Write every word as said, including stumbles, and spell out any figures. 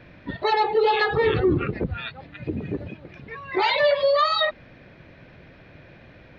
Karatuya na kwetu. Ready, one.